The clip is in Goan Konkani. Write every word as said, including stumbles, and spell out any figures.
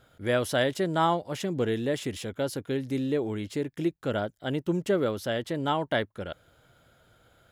वेवसायाचें नांव अशें बरयल्ल्या शीर्शका सकयल दिल्ले ओळीचेर क्लिक करात आनी तुमच्या वेवसायाचें नांव टाइप करात.